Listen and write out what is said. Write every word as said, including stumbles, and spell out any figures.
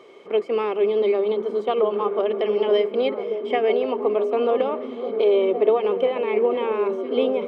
próxima reunión del Gabinete Social lo vamos a poder terminar de definir, ya venimos conversándolo, eh, pero bueno, quedan algunas líneas